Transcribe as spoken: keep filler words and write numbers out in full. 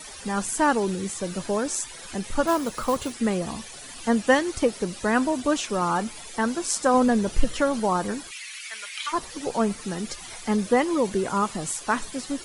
"Now saddle me," said the horse, "and put on the coat of mail, and then take the bramble bush rod, and the stone, and the pitcher of water, and the pot of ointment, and then we'll be off as fast as we